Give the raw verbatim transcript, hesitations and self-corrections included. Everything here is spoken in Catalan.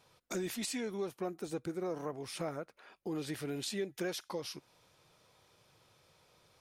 Edifici de dues plantes de pedra arrebossat on es diferencien tres cossos.